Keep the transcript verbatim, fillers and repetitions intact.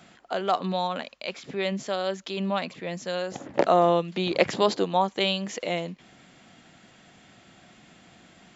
a lot more like experiences, gain more experiences, um be exposed to more things, and